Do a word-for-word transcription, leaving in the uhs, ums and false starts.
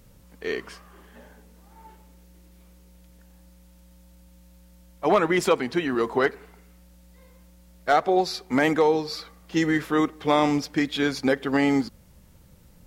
eggs. I want to read something to you real quick. Apples, mangoes, kiwi fruit, plums, peaches, nectarines,